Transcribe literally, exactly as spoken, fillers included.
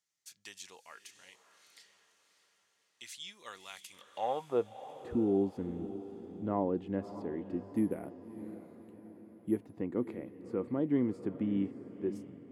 digital art, right? If you are lacking all the tools and knowledge necessary to do that, you have to think, okay, so if my dream is to be this